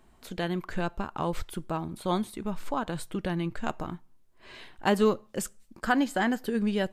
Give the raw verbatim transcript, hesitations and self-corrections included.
zu deinem Körper aufzubauen. Sonst überforderst du deinen Körper. Also es kann nicht sein, dass du irgendwie